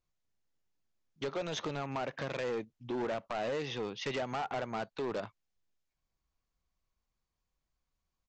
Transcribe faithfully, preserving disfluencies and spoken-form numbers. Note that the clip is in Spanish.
Yo conozco una marca re dura para eso, se llama Armatura.